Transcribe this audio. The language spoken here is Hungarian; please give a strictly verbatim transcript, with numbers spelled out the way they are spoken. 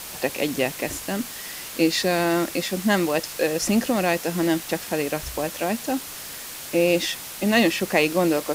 egyel kezdtem, és, és ott nem volt szinkron rajta, hanem csak felirat volt rajta, és én nagyon sokáig gondolkodtam